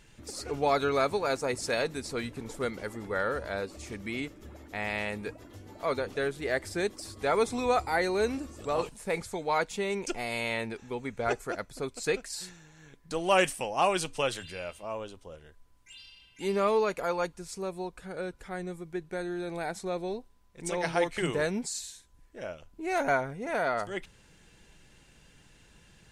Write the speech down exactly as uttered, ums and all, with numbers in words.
Water level, as I said, so you can swim everywhere as it should be. And oh, there, there's the exit. That was Lua Island. Well, thanks for watching, and we'll be back for episode six. Delightful. Always a pleasure, Jeff. Always a pleasure. You know, like, I like this level uh, kind of a bit better than last level. It's you know, like a haiku. More condensed. Yeah. Yeah, yeah. It's very